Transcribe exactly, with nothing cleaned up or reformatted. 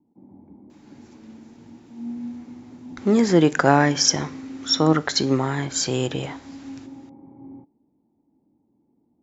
Не зарекайся, сорок седьмая серия.